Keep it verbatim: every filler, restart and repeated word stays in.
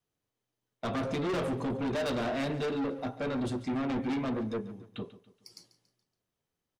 La partitura fu completata da Händel appena due settimane prima del debutto.